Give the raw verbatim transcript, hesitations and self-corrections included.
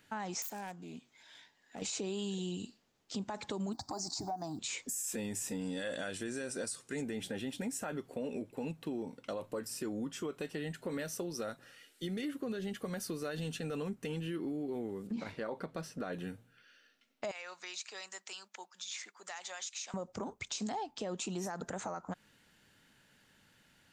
mais, sabe? Achei que impactou muito positivamente. Sim, sim. É, às vezes é, é surpreendente, né? A gente nem sabe o, quão, o quanto ela pode ser útil até que a gente começa a usar. E mesmo quando a gente começa a usar, a gente ainda não entende o, o, a real capacidade. É, eu vejo que eu ainda tenho um pouco de dificuldade. Eu acho que chama prompt, né? Que é utilizado para falar com